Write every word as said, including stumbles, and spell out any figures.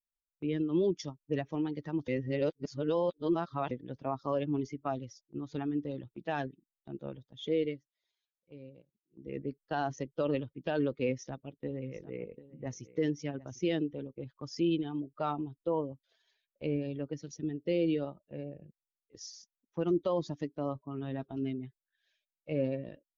pidiendo mucho de la forma en que estamos desde solo donde trabajan los trabajadores municipales, no solamente del hospital, tanto de los talleres, eh, de, de cada sector del hospital, lo que es la parte de, de, de asistencia al paciente, lo que es cocina, mucamas, todo, eh, lo que es el cementerio, eh, es, fueron todos afectados con lo de la pandemia. Eh,